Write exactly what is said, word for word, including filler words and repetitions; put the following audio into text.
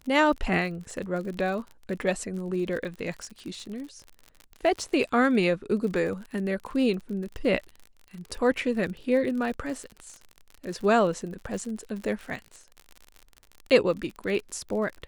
"Now, Pang," said Ruggedo, addressing the leader of the executioners, "fetch the army of Oogaboo and their queen from the pit, and torture them here in my presence, as well as in the presence of their friends. It will be great sport."